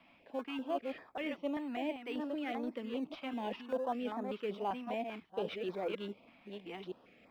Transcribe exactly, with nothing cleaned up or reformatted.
हो गई है और इस ज़िमन में तेईसवीं आईनी तरमीम छह मार्च को कौमी असम्बली के इजलास में पेश की जाएगी।